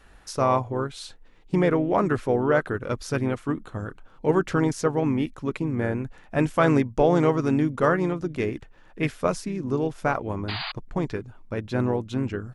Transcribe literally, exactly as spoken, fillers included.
Sawhorse. He made a wonderful record upsetting a fruit cart, overturning several meek-looking men, and finally bowling over the new guardian of the gate, a fussy little fat woman appointed by General Ginger.